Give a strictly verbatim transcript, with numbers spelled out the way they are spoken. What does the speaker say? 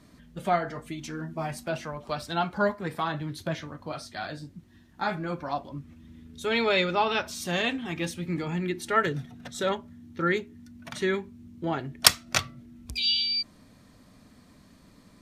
the fire drill feature by special request, and I'm perfectly fine doing special requests, guys. I have no problem. So anyway, with all that said, I guess we can go ahead and get started. So, three, two, one.